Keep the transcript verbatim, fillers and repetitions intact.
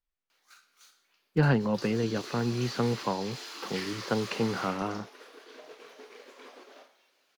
一係我畀你入返醫生房同醫生傾下呀